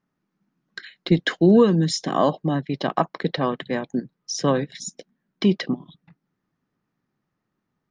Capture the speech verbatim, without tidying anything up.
Die Truhe müsste auch mal wieder abgetaut werden, seufzt Dietmar.